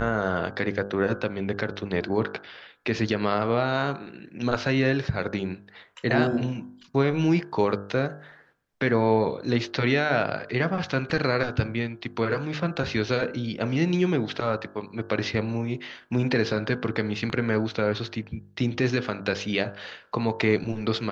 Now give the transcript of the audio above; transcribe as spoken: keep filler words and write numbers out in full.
una caricatura también de Cartoon Network que se llamaba mm, Más allá del jardín. Era, Uh, un- fue muy corta, pero la historia era bastante rara también, tipo, era muy fantasiosa y a mí de niño me gustaba, tipo, me parecía muy, muy interesante porque a mí siempre me ha gustado esos tin- tintes de fantasía, como que mundos